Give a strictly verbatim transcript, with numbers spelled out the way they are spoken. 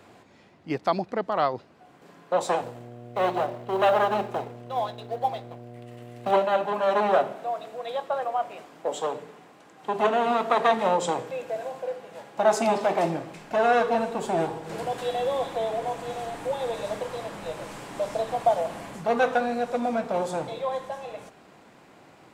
y estamos preparados. Entonces, ella, ¿tú la agrediste? No, en ningún momento. ¿Tiene alguna herida? No, ninguna, ella está de lo más bien. José, ¿tú tienes hijos pequeños, José? Sí, tenemos tres hijos. Tres hijos pequeños. ¿Qué edad tienen tus hijos? Uno tiene doce, uno tiene nueve y el otro tiene siete. Los tres son varones. ¿Dónde están en estos momentos, José? Ellos están en la